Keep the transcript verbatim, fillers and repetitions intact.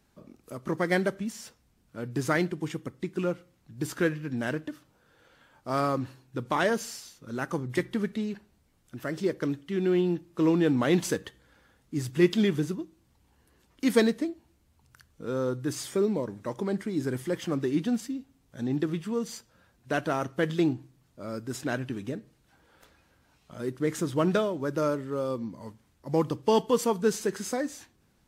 a propaganda piece uh, designed to push a particular discredited narrative. Um, the bias, a lack of objectivity, and frankly a continuing colonial mindset is blatantly visible. If anything, uh, this film or documentary is a reflection on the agency and individuals that are peddling uh, this narrative again. Uh, it makes us wonder whether um, about the purpose of this exercise